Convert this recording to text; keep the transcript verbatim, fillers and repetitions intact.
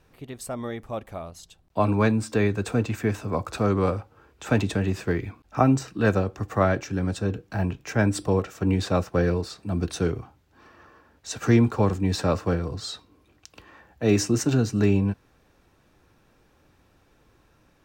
Executive Summary Podcast. On Wednesday, the twenty-fifth of October, twenty twenty-three. Hunt Leather Proprietary Limited and Transport for New South Wales, Number two. Supreme Court of New South Wales. A solicitor's lien